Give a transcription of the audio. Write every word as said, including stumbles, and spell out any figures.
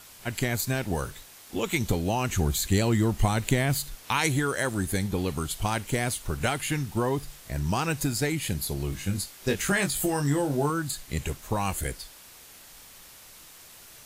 Podcast Network. Looking to launch or scale your podcast? I Hear Everything delivers podcast production, growth, and monetization solutions that transform your words into profit.